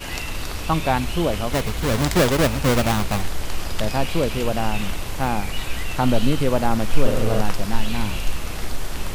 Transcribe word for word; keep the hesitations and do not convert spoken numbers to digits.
ต้องการช่วยเขาก็จะช่วยไม่ช่วยก็เรื่องของเทวดาไปแต่ถ้าช่วยเทวดาถ้าทำแบบนี้เทวดามาช่วยเทวดาจะน่าหน้า